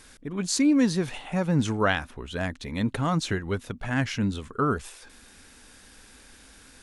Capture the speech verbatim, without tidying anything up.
It would seem as if heaven's wrath was acting in concert with the passions of earth.